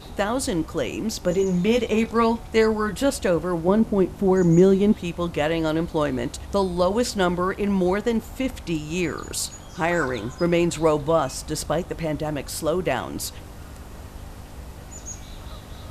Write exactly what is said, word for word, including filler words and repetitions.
thousand claims, but in mid-April, there were just over one point four million people getting unemployment, the lowest number in more than fifty years. Hiring remains robust despite the pandemic slowdowns.